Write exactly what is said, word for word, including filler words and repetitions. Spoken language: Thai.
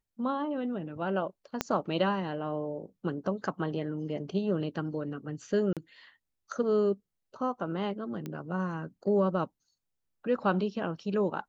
ไม่ มันเหมือนแบบว่าเรา ถ้าสอบไม่ได้อะ เราเหมือนต้องกลับมาเรียนโรงเรียนที่อยู่ในตำบลน่ะ มันซึ่ง คือพ่อกับแม่ก็เหมือนแบบว่ากลัวแบบ ด้วยความที่ ข เราขี้ลูกอะ